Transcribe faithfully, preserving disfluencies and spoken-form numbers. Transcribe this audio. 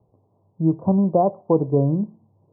You coming back for the game?